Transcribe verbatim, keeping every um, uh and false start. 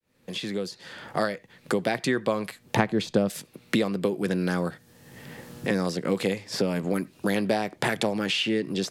And she goes, all right, go back to your bunk, pack your stuff, be on the boat within an hour. And I was like, okay. So I went, ran back, packed all my shit, and just